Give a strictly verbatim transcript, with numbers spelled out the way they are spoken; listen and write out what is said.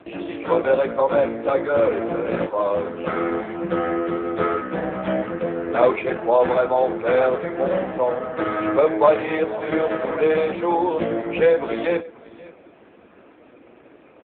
Je reverrai quand même ta gueule très proche. Là où j'ai pas vraiment perdu mon temps, je peux pas dire sur tous les jours, j'ai brillé.